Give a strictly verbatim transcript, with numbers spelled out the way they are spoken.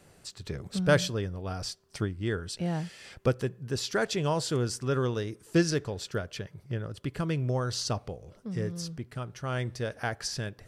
to do, especially mm-hmm. in the last three years. Yeah. But the, the stretching also is literally physical stretching. You know, it's becoming more supple. Mm-hmm. It's become trying to accent